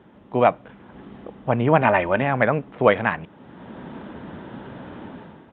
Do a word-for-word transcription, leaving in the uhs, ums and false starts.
กูแบบวันนี้วันอะไรวะเนี่ยทำไมต้องซวยขนาดนี้